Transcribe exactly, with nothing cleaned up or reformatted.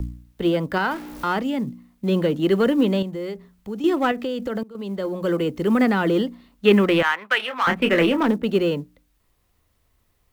பிரியங்கா, ஆரியன், நீங்கள் இருவரும் இணைந்து புதிய வாழ்க்கையை தொடங்கும் இந்த உங்களுடைய திருமண நாளில் என்னுடைய அன்பையும் ஆசைகளையும் அனுப்புகிறேன்.